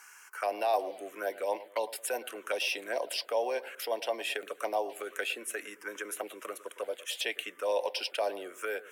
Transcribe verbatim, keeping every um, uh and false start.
kanału głównego od centrum Kasiny, od szkoły. Przyłączamy się do kanału w Kasince i będziemy stamtąd transportować ścieki do oczyszczalni w